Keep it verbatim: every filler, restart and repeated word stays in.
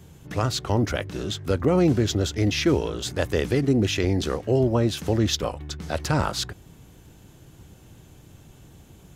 Plus Contractors, the growing business ensures that their vending machines are always fully stocked, a task